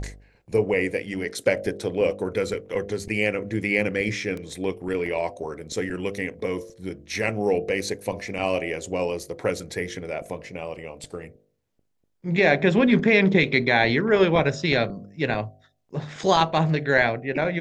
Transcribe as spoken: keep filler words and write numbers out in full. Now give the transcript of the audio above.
the way that you expect it to look, or does it, or does the do the animations look really awkward? And so you're looking at both the general basic functionality as well as the presentation of that functionality on screen. Yeah, because when you pancake a guy, you really want to see him, you know, flop on the ground. You know, you